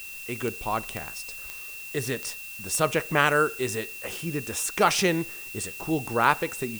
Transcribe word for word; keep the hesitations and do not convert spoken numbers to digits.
a good podcast? Is it the subject matter? Is it a heated discussion? Is it cool graphics that you